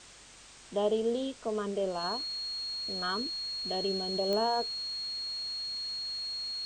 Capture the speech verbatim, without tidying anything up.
Dari Lee ke Mandela, enam. Dari Mandela